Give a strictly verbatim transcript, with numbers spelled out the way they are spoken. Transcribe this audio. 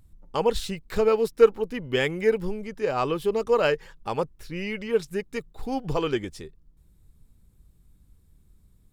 আমার শিক্ষাব্যবস্থার প্রতি ব্যঙ্গের ভঙ্গিতে আলোচনা করায় আমার থ্রি ইডিয়টস দেখতে খুব ভালো লেগেছে।